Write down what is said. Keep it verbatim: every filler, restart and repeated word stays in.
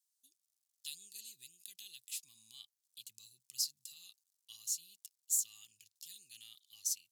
तङ्गलि वेङ्कटलक्ष्मम्म इति बहुप्रसिद्धा आसीत्। सा नृत्याङ्गना आसीत्।